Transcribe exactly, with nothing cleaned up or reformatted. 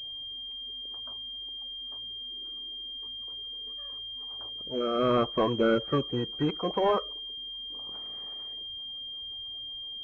Uh, from the thirty-three controller.